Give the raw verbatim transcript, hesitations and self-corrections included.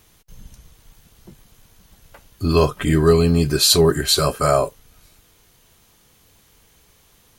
Look, you really need to sort yourself out.